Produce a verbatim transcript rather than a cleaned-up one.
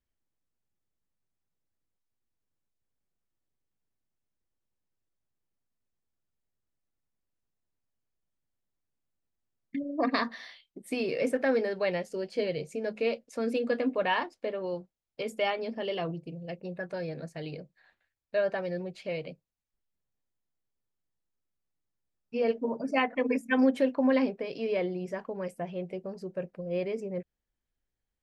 Sí, esta también es buena, estuvo chévere, sino que son cinco temporadas, pero este año sale la última, la quinta todavía no ha salido, pero también es muy chévere. Y él, como- o sea, te muestra mucho el cómo la gente idealiza como esta gente con superpoderes y en el